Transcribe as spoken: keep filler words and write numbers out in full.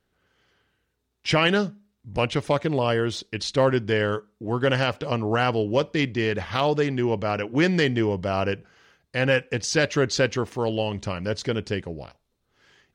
China, bunch of fucking liars. It started there. We're going to have to unravel what they did, how they knew about it, when they knew about it, and et, et cetera, et cetera, for a long time. That's going to take a while.